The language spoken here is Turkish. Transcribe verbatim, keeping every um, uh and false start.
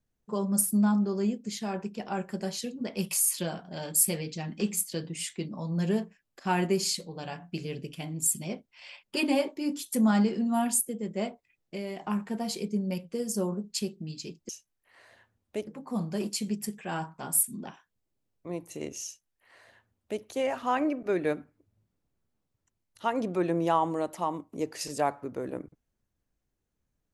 olmasından dolayı dışarıdaki arkadaşlarımı da ekstra e, sevecen, ekstra düşkün, onları kardeş olarak bilirdi kendisine. Gene büyük ihtimalle üniversitede de e, arkadaş edinmekte zorluk çekmeyecektir. Peki, bu konuda içi bir tık rahattı aslında. Müthiş. Peki hangi bölüm, hangi bölüm Yağmur'a tam yakışacak bir bölüm?